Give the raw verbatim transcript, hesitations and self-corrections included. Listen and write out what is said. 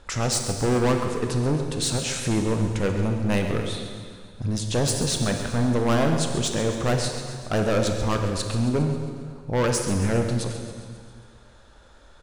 trust the bulwark of Italy to such feeble and turbulent neighbours, and his justice might claim the lands which they oppressed either as a part of his kingdom or as the inheritance of